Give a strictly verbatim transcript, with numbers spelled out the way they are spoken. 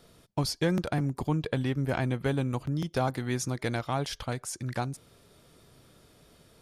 Aus irgendeinem Grund erleben wir eine Welle noch nie dagewesener Generalstreiks in ganz